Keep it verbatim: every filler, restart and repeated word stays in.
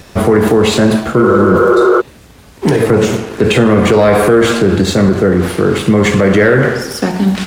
forty-four cents per for the term of July first to December thirty-first. Motion by Jared. Second.